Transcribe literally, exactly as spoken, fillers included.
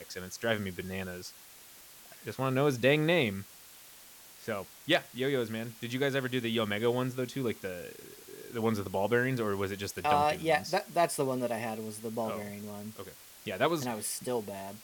and it's driving me bananas. I just want to know his dang name. So, yeah, yo-yos, man. Did you guys ever do the Yo-Mega ones, though, too? Like the the ones with the ball bearings, or was it just the Dunkin' uh, yeah, ones? Yeah, that, that's the one that I had was the ball oh, bearing one. Okay. Yeah, that was... And I was still bad.